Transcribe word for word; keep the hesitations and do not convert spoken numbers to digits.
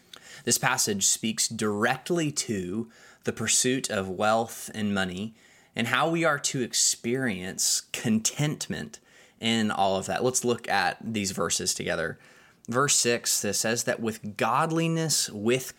This passage speaks directly to the pursuit of wealth and money and how we are to experience contentment in all of that. Let's look at these verses together. Verse six, this says that with godliness, with